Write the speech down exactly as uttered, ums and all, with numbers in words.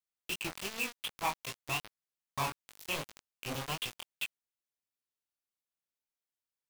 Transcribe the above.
He continued to practice math, art, film, and the legislature.